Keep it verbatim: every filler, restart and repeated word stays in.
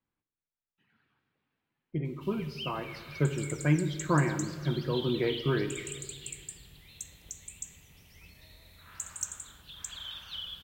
It includes sites such as the famous trams and the Golden Gate Bridge.